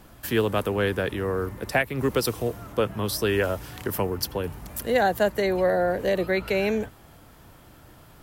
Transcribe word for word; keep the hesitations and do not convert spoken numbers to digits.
feel about the way that your attacking group as a whole, but mostly uh, your forwards played? Yeah, I thought they were they had a great game.